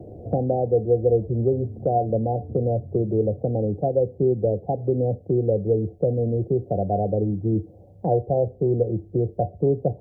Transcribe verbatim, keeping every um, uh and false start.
همدا د دوه زره پنځه کال د مارچ میاشتې دولسمه نیټه ده چې د کب د میاشتې له دوه ویشتمې نیټې سره برابریږي او تاسو له اس بي اس پښتو څخه